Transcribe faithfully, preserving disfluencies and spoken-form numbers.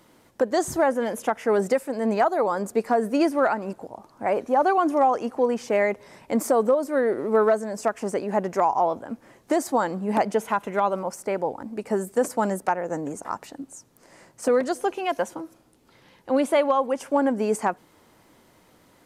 But this resonance structure was different than the other ones because these were unequal, right? The other ones were all equally shared, and so those were, were resonance structures that you had to draw all of them. This one, you had, just have to draw the most stable one because this one is better than these options. So we're just looking at this one, and we say, well, which one of these have